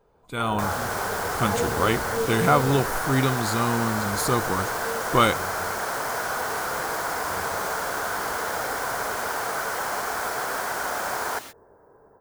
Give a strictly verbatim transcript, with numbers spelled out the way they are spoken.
down country, right? They have little freedom zones and so forth, but